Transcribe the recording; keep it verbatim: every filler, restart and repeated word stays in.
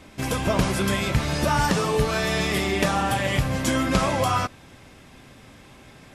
me. By the way, I do know why.